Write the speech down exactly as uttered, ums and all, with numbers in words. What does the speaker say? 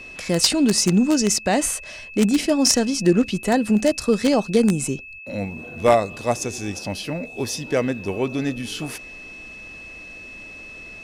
Création de ces nouveaux espaces, les différents services de l'hôpital vont être réorganisés. On va, grâce à ces extensions, aussi permettre de redonner du souffle